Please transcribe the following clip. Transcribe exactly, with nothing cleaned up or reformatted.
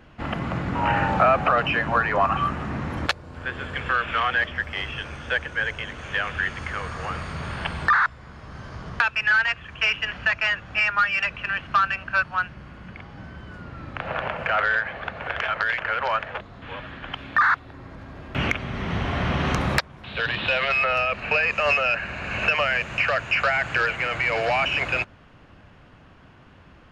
Approaching, where do you want us? This is confirmed non-extrication. Second medicated can downgrade to code one. Copy, non-extrication. Second A M R unit can respond in code one. Copy, downgrading code one. thirty-seven, uh, plate on the semi-truck tractor is going to be a Washington